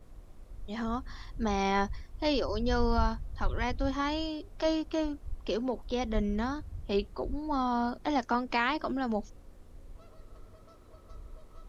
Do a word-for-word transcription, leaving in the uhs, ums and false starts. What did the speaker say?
Vậy hả? Mà thí dụ như, ơ, thật ra tôi thấy cái cái, kiểu, một gia đình á thì cũng, ơ ý là con cái cũng là một